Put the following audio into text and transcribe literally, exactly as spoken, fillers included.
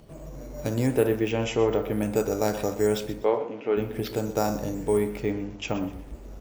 A new television show documented the lives of various people, including Kirsten Tan and Boey Kim Cheng.